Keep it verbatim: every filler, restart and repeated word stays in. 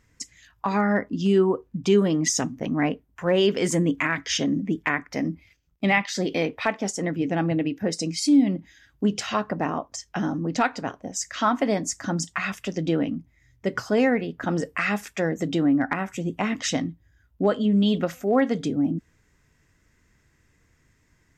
Are you doing something, right? Brave is in the action, the actin. And actually a podcast interview that I'm going to be posting soon, we talk about, um, we talked about this. Confidence comes after the doing. The clarity comes after the doing or after the action. What you need before the doing